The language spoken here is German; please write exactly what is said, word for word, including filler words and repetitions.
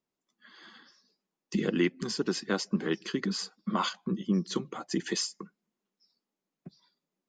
Die Erlebnisse des Ersten Weltkrieges machten ihn zum Pazifisten.